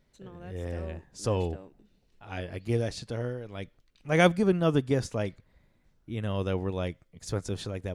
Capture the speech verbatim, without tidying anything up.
No, that's yeah. dope. So that's dope. I, I give that shit to her. And like, like I've given other gifts, like, you know, that were like expensive shit like that.